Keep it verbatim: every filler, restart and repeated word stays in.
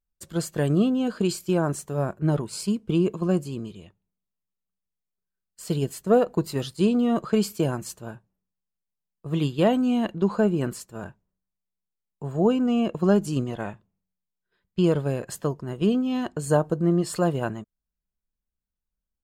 Распространение христианства на Руси при Владимире. Средства к утверждению христианства. Влияние духовенства. Войны Владимира. Первое столкновение с западными славянами.